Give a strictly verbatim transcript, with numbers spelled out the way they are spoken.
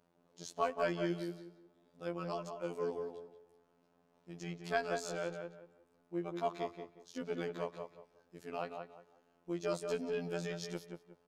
Despite their youth, they were not overawed. Indeed, Kenner said, we were cocky, stupidly cocky, if you like. We just didn't envisage